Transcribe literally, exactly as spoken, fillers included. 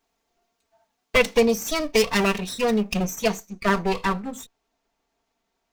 Perteneciente a la región eclesiástica de Abruzzo.